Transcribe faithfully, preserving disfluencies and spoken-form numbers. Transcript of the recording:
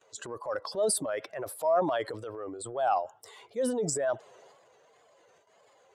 to record a close mic and a far mic of the room as well. Here's an example.